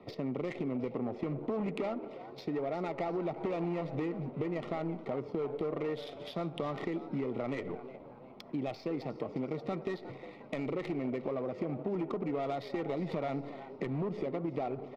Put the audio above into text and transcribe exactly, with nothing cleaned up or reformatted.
en régimen de promoción pública se llevarán a cabo en las pedanías de Beniaján, Cabezo de Torres, Santo Ángel y El Ranero. Y las seis actuaciones restantes, en régimen de colaboración público-privada, se realizarán en Murcia capital,